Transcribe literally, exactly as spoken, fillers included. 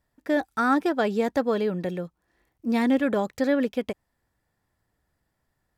ക്ക് ആകെ വയ്യാത്ത പോലെയുണ്ടല്ലോ. ഞാനൊരു ഡോക്ടറെ വിളിക്കട്ടെ?